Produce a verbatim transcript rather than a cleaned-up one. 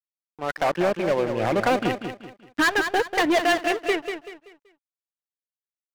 Mal Kapi hat ihn aber mir. Hallo Kapi. Hallo Christian, ja, da sind Sie.